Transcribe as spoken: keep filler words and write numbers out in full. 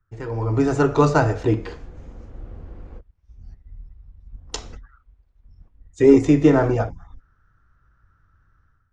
Viste, como que empieza a hacer cosas de freak. Sí, sí, tiene amiga.